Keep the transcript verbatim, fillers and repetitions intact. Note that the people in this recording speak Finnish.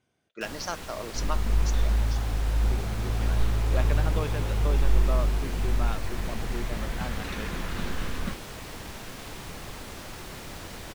Kyllä ne saattaa olla se mahdollistaja. Ja ehkä tähän toiseen, toiseen tota, pystyy mä tykkään, että N X